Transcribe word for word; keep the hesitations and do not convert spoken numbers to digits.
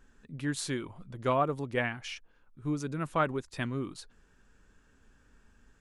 Girsu, the god of Lagash, who is identified with Tammuz.